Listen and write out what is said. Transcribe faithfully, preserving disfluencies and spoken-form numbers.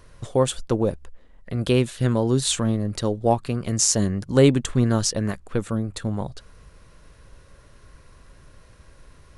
the horse with the whip, and gave him a loose rein until walking and Send lay between us and that quivering tumult.